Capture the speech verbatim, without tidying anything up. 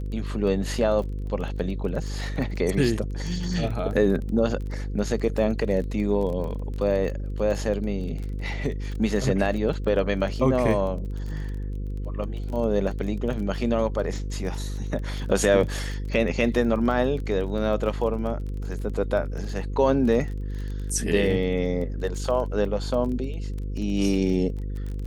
influenciado por las películas que he visto. Sí. Ajá. Eh, no, no sé qué tan creativo puede, puede ser mi, mis escenarios, okay. pero me imagino, okay. por lo mismo de las películas, me imagino algo parecido. O sea, gente, gente normal que de alguna u otra forma se está tratando, se esconde sí. de, del zo- de los zombies y